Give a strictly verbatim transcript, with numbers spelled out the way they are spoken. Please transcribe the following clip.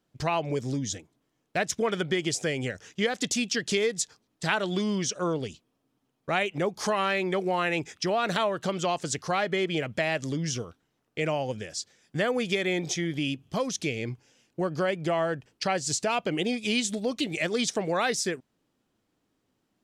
problem with losing. That's one of the biggest thing here. You have to teach your kids how to lose early, right? No crying, no whining. Juwan Howard comes off as a crybaby and a bad loser in all of this. And then we get into the postgame where Greg Gard tries to stop him, and he, he's looking, at least from where I sit,